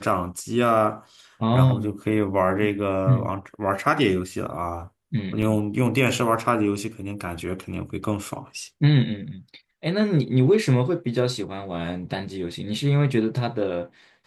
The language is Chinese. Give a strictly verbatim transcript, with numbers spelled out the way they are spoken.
掌机啊，然后就哦，可以玩这个嗯玩玩叉碟游戏了啊。嗯用用电视玩叉碟游戏，肯定感觉肯定会更爽一些。嗯嗯嗯。哎，那你你为什么会比较喜欢玩单机游戏？你是因为觉得它的